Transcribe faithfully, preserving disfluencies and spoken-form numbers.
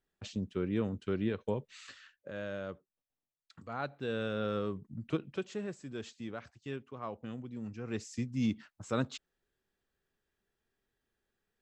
اینطوریه اونطوریه. خب بعد تو تو چه حسی داشتی وقتی که تو هواپیما بودی اونجا رسیدی؟ مثلا